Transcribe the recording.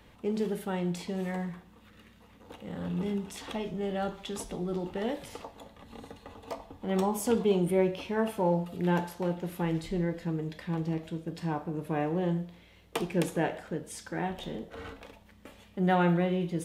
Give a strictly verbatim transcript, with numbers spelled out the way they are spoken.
into the fine tuner and then tighten it up just a little bit. And I'm also being very careful not to let the fine tuner come in contact with the top of the violin because that could scratch it. And now I'm ready to